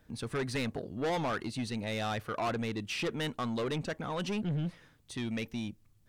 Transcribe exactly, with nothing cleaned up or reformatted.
And so, for example, Walmart is using A I for automated shipment unloading technology mm-hmm. to make the